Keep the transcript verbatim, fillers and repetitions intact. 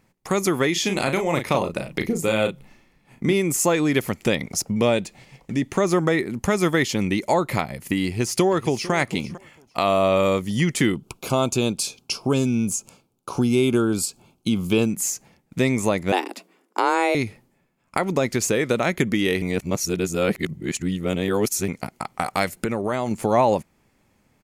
preservation, I don't want to call it that because that means slightly different things, but the preserva- preservation, the archive, the historical, the historical tracking tra- of YouTube content, trends, creators, events, things like that. I I would like to say that I could be a, unless it is a, I've been around for all of